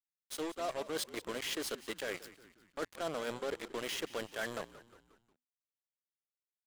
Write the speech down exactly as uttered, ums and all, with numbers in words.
चौदा ऑगस्ट एकोणीसशे सत्तेचाळीस, अठरा नोव्हेंबर एकोणीसशे पंच्याण्णव.